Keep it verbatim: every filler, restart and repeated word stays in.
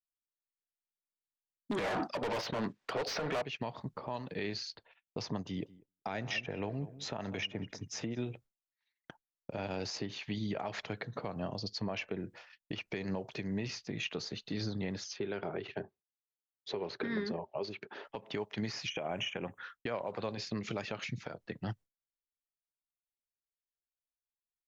Ja, ja, aber was man trotzdem, glaube ich, machen kann, ist, dass man die Einstellung zu einem bestimmten Ziel äh, sich wie aufdrücken kann. Ja? Also zum Beispiel, ich bin optimistisch, dass ich dieses und jenes Ziel erreiche. Sowas könnte man sagen. Also ich habe die optimistische Einstellung. Ja, aber dann ist dann vielleicht auch schon fertig. Ne?